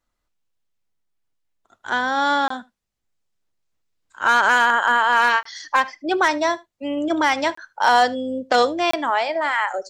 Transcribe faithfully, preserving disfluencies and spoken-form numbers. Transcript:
À. À, à, à, à, à, nhưng mà nhá nhưng mà nhá ờ, tớ nghe nói là ở